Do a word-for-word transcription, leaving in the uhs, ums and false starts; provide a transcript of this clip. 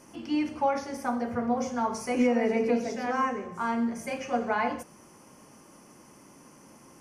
Give courses on the promotion of sexual education and sexual rights.